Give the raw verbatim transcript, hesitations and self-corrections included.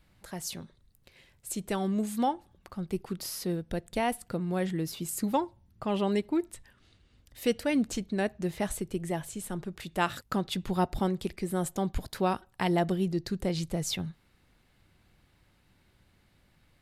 Si tu es en mouvement, quand tu écoutes ce podcast, comme moi je le suis souvent quand j'en écoute, fais-toi une petite note de faire cet exercice un peu plus tard, quand tu pourras prendre quelques instants pour toi à l'abri de toute agitation.